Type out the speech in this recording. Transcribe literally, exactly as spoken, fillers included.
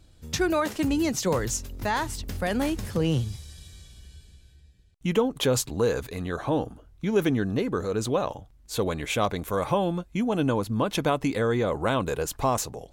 True North Convenience Stores. Fast, friendly, clean. You don't just live in your home. You live in your neighborhood as well. So when you're shopping for a home, you want to know as much about the area around it as possible.